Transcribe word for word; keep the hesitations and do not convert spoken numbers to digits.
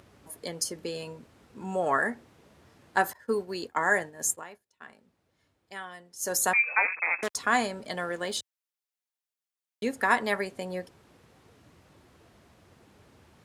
into being more of who we are in this lifetime. And so some time in a relationship, you've gotten everything you